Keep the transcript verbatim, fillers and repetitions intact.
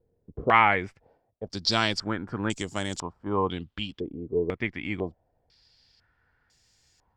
surprised if the Giants went into Lincoln Financial Field and beat the Eagles. I think the Eagles